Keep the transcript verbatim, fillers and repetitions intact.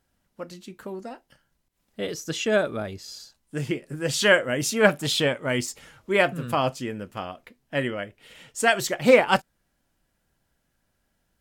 What did you call that? It's the shirt race. The the shirt race. You have the shirt race. We have the mm. party in the park. Anyway, so that was great. Here, I...